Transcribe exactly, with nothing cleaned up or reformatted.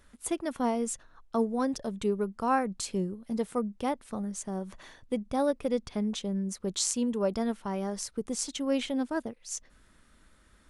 It signifies a want of due regard to and a forgetfulness of the delicate attentions which seem to identify us with the situation of others.